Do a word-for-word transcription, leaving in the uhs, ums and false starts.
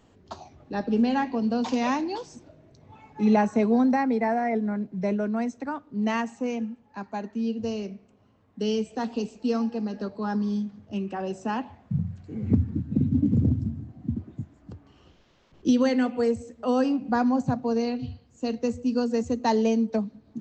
La primera con doce años y la segunda, Mirada de lo Nuestro, nace a partir de, de esta gestión que me tocó a mí encabezar. Y bueno, pues hoy vamos a poder ser testigos de ese talento